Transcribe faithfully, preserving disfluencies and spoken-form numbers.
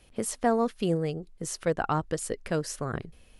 His fellow feeling is for the opposite coastline.